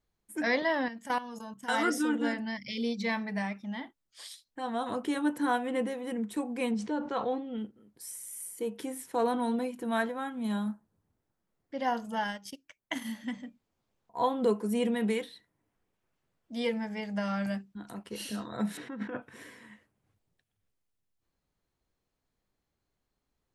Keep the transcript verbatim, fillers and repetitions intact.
Öyle mi? Tamam o zaman tarih Ama dur dur. sorularını eleyeceğim bir dahakine. Tamam, okey, ama tahmin edebilirim. Çok gençti. Hatta on sekiz falan olma ihtimali var mı ya? Biraz daha açık. on dokuz, yirmi bir. yirmi bir doğru. Ha, okey, tamam.